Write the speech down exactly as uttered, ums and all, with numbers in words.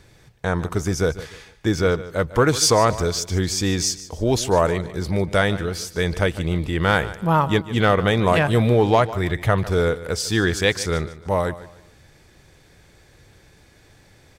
Um, because there's a there's a, a British scientist who says horse riding is more dangerous than taking M D M A. Wow. You, you know what I mean? Like, yeah. You're more likely to come to a serious accident by